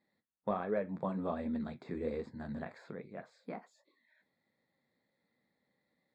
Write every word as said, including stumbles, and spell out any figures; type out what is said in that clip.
Well, I read one volume in like two days and then the next three, yes. Yes.